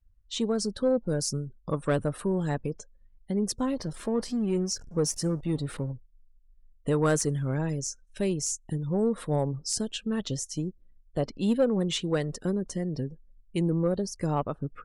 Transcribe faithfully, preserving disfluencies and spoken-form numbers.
She was a tall person, of rather full habit, and in spite of forty years was still beautiful. There was in her eyes, face, and whole form such majesty that even when she went unattended, in the modest garb of a